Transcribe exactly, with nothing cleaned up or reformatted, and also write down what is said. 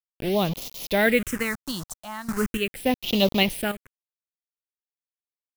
once started to their feet, and with the exception of myself,